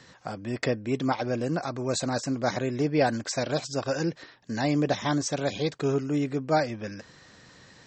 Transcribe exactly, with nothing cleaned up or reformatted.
بكبيد معبلن أبو وسناسن بحر ليبيا نكسرح زغل ناي مدحان سرحيت كهلو يقبا إبل